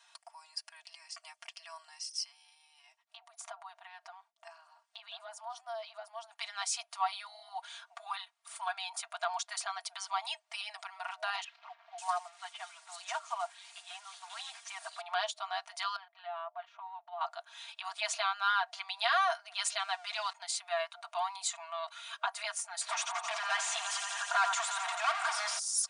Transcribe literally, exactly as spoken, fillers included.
такую несправедливость, неопределенность и... И быть с тобой при этом. Да. И, и, возможно, и, возможно, переносить твою боль в моменте, потому что если она тебе звонит, ты ей, например, рыдаешь: мама, ну зачем же ты уехала? И ей нужно вынести это, понимая, что она это делает для большого блага. И вот если она для меня, если она берет на себя эту дополнительную ответственность, то, чтобы переносить а, чувство ребенка,